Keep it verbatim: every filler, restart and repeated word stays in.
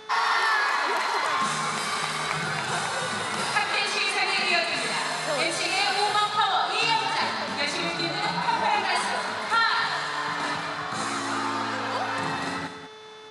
함께 시상에 이어집니다. 엠씨의 우먼 파워 이영자, 여신을 띄우는 한발 가수